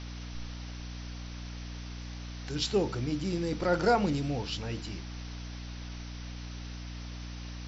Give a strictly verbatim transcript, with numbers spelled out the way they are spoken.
Ты что, комедийные программы не можешь найти?